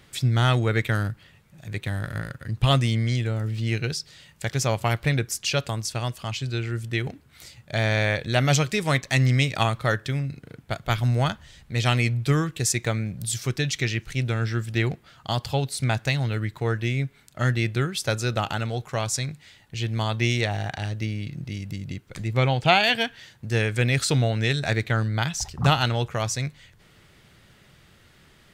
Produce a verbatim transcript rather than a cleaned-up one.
confinement ou avec un avec un, un, une pandémie, là, un virus. Fait que là, ça va faire plein de petites shots en différentes franchises de jeux vidéo. Euh, la majorité vont être animés en cartoon par, par moi, mais j'en ai deux que c'est comme du footage que j'ai pris d'un jeu vidéo. Entre autres, ce matin, on a recordé un des deux, c'est-à-dire dans Animal Crossing. J'ai demandé à, à des, des, des, des, des volontaires de venir sur mon île avec un masque dans Animal Crossing